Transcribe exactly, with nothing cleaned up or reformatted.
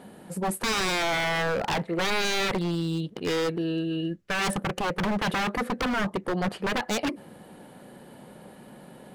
les gusta ayudar y el, todo eso, porque por ejemplo yo que fui como tipo mochilera, ¿eh?